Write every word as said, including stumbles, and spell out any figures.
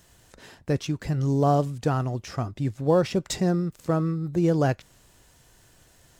that you can love Donald Trump. You've worshipped him from the election.